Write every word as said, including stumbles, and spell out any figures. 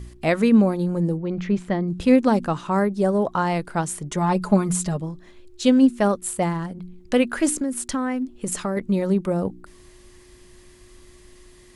Every morning when the wintry sun peered like a hard yellow eye across the dry corn stubble, Jimmy felt sad, but at Christmas time his heart nearly broke.